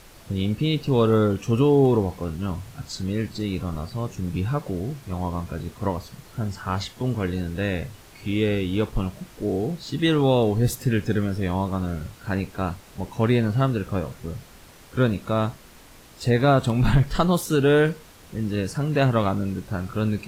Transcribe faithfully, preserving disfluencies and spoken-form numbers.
인피니티 워를 조조로 봤거든요. 아침 일찍 일어나서 준비하고 영화관까지 걸어갔습니다. 한 사십 분 걸리는데 귀에 이어폰을 꽂고 시빌워 오에스티를 들으면서 영화관을 가니까 뭐 거리에는 사람들이 거의 없고요. 그러니까 제가 정말 타노스를 이제 상대하러 가는 듯한 그런 느낌.